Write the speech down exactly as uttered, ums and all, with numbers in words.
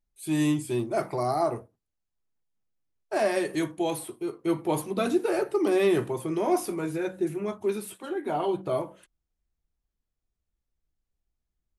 Sim, sim. Ah, claro. É, eu posso, eu, eu posso mudar de ideia também. Eu posso falar, nossa, mas é, teve uma coisa super legal e tal.